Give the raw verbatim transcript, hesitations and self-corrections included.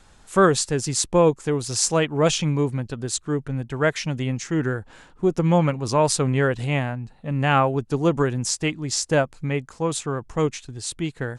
First, as he spoke, there was a slight rushing movement of this group in the direction of the intruder, who at the moment was also near at hand, and now, with deliberate and stately step, made closer approach to the speaker.